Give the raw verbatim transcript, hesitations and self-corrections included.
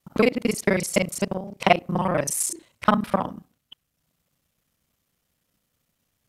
Where did this very sensible Kate Morris come from?